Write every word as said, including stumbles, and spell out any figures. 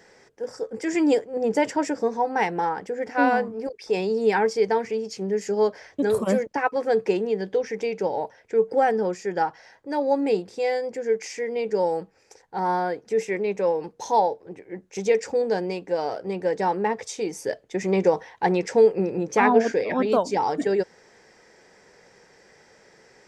的很就是你你在超市很好买嘛，就是它嗯。又便宜，而且当时疫情的时候能就一囤。是大部分给你的都是这种就是罐头式的。那我每天就是吃那种呃，就是那种泡就是直接冲的那个那个叫 mac cheese，就是那种，啊，你冲你你加啊，我个水，然后一我懂。搅就有